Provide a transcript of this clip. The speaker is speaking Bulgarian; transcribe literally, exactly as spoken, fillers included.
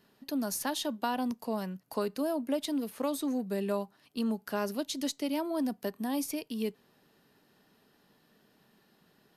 на Саша Баран Коен, който е облечен в розово бельо и му казва, че дъщеря му е на петнайсет и е